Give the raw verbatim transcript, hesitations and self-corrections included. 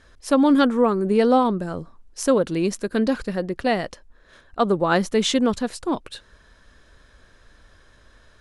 Someone had rung the alarm bell, so at least the conductor had declared. Otherwise they should not have stopped.